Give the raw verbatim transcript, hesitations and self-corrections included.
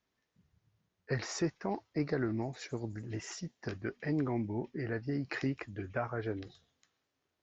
Elle s'étend également sur les sites de Ngambo et la vieille crique de Darajani.